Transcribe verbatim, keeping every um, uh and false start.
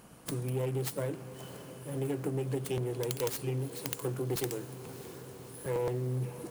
vi this file, and you have to make the changes like s linux equal to disabled, and